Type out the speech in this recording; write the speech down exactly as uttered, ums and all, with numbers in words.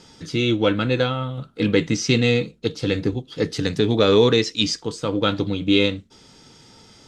Sí, de igual manera, el Betis tiene excelentes, ju- excelentes jugadores. Isco está jugando muy bien.